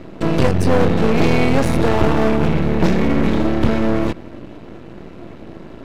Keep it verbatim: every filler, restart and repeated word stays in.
Get to be a star.